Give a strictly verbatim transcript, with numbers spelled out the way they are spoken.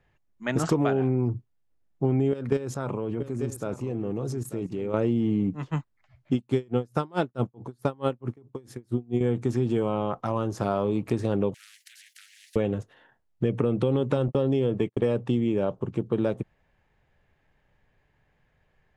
Es Menos como para... un, un nivel de desarrollo que se está haciendo, ¿no? Se, se lleva y, Ujú. y que no está mal, tampoco está mal porque pues es un nivel que se lleva avanzado y que sean lo buenas. De pronto no tanto al nivel de creatividad, porque pues la